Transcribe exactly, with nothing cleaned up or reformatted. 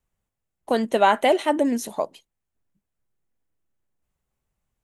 كنت بعتها لحد من صحابي.